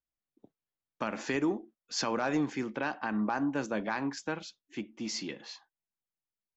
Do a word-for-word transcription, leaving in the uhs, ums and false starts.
Per fer-ho, s'haurà d'infiltrar en bandes de gàngsters fictícies.